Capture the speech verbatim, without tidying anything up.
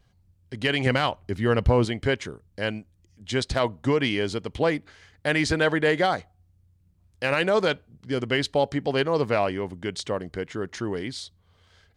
getting him out if you're an opposing pitcher, and just how good he is at the plate, and he's an everyday guy. And I know that you know, the baseball people, they know the value of a good starting pitcher, a true ace.